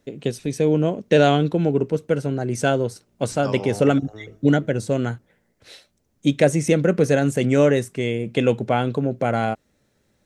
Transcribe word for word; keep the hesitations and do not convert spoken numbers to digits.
eh, que es Fice uno, te daban como grupos personalizados, o sea, de que solamente Oh, una persona. Y casi siempre pues eran señores que, que lo ocupaban como para